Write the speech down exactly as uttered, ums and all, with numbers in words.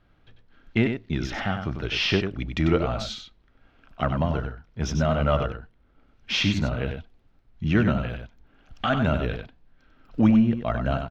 It is half of the shit we do to us. Our mother is not another. She's not it. You're not it. I'm not it. We are not